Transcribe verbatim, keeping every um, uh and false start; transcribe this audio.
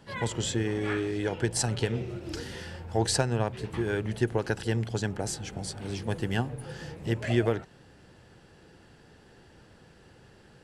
Je pense que c'est, il aurait pu être cinquième. Roxane aurait peut-être lutté pour la quatrième, troisième place, je pense. Je m'étais bien. Et puis voilà.